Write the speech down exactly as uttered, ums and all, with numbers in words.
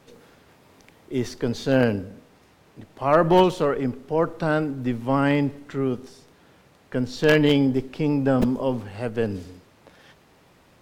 is concerned. The parables are important divine truths concerning the kingdom of heaven.